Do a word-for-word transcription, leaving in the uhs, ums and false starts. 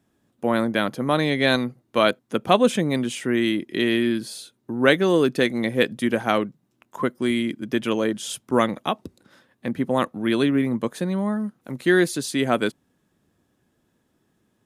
boiling down to money again, but the publishing industry is regularly taking a hit due to how quickly the digital age sprung up, and people aren't really reading books anymore. I'm curious to see how this